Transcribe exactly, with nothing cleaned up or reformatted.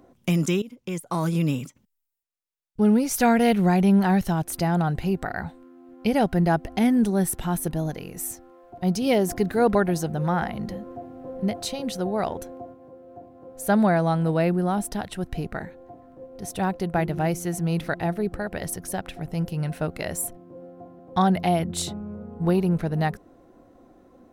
Indeed is all you need. When we started writing our thoughts down on paper, it opened up endless possibilities. Ideas could grow borders of the mind, and it changed the world. Somewhere along the way, we lost touch with paper, distracted by devices made for every purpose except for thinking and focus, on edge, waiting for the next